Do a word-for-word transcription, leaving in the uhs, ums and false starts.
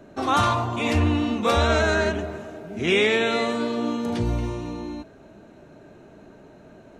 Mockingbird Hill.